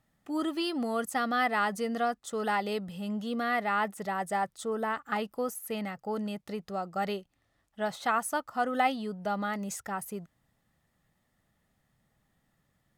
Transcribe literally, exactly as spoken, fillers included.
पूर्वी मोर्चामा राजेन्द्र चोलाले भेङ्गीमा राजराजा चोला आइको सेनाको नेतृत्व गरे र शासकहरूलाई युद्धमा निष्कासित